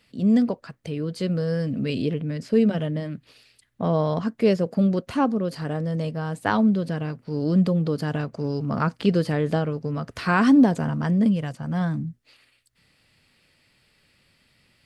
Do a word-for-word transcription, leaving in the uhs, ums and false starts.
있는 것 같아. 요즘은 왜 예를 들면 소위 말하는 어, 학교에서 공부 탑으로 잘하는 애가 싸움도 잘하고 운동도 잘하고 막 악기도 잘 다루고 막 다 한다잖아. 만능이라잖아.